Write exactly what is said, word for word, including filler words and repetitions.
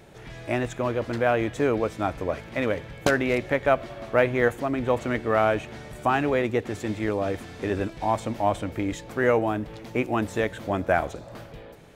And it's going up in value too. What's not to like? Anyway, thirty-eight pickup right here, Fleming's Ultimate Garage. Find a way to get this into your life. It is an awesome, awesome piece. three oh one, eight one six, one thousand.